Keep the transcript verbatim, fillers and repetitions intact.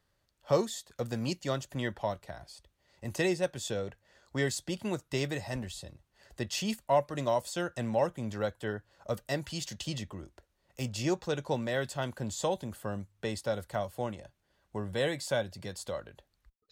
host of the Meet the Entrepreneur podcast. In today's episode, we are speaking with David Henderson, the Chief Operating Officer and Marketing Director of M P Strategic Group, a geopolitical maritime consulting firm based out of California. We're very excited to get started.